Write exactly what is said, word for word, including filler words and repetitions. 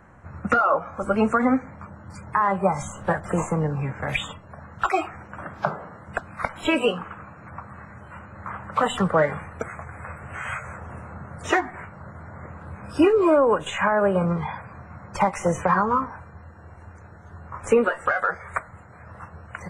So, was looking for him? Uh, yes, but please send him here first. Okay. Cheesy. Question for you. Sure. You knew Charlie in Texas for how long? Seems like forever. To